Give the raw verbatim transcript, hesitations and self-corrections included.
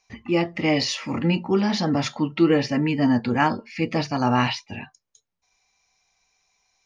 Hi ha tres fornícules amb escultures de mida natural fetes d'alabastre.